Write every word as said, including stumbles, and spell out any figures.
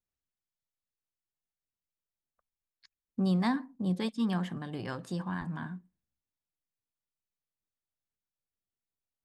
你呢？你最近有什么旅游计划吗？